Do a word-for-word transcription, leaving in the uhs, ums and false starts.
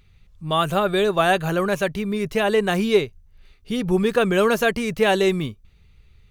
माझा वेळ वाया घालवण्यासाठी मी इथे आले नाहीये! ही भूमिका मिळवण्यासाठी इथे आलेय मी.